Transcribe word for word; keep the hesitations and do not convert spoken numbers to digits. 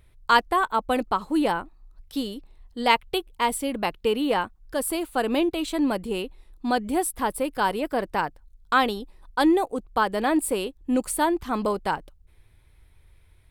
आता आपण पाहूया की लॅक्टिक ॲसिड बॅक्टेरिया कसे फर्मेंटेशनमध्ये मध्यस्थाचे कार्य करतात आणि अन्न उत्पादनांचे नुकसान थांबवतात.